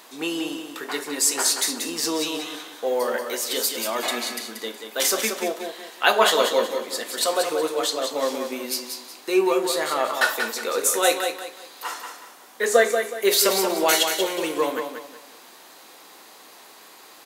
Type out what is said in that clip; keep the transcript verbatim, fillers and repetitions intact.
me predicting the scenes too easily, or it's just they are too easy to predict. Like some people, I watch a lot of horror movies, and for somebody who always watches a lot of horror movies, they will understand how, how things go. It's like, it's like if someone watched only Roman.